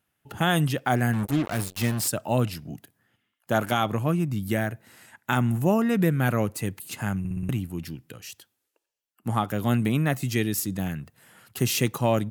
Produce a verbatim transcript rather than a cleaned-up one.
پنج علنگو از جنس عاج بود. در قبرهای دیگر اموال به مراتب کمتری وجود داشت. محققان به این نتیجه رسیدند که شکار